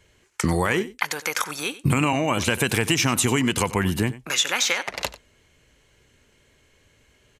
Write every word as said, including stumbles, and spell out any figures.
Oui? Elle doit être rouillée? Non, non, je la fais traiter chez Antirouille Métropolitain. Ben, je l'achète.